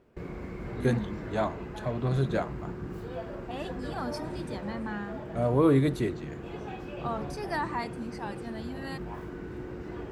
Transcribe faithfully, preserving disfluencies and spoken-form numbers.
跟你一样，差不多是这样吧。哎，你有兄弟姐妹吗？呃，我有一个姐姐。哦，这个还挺少见的，因为